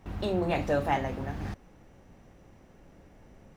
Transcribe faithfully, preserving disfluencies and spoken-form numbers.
อิงมึงอยากเจอแฟนอะไรกูนะคะ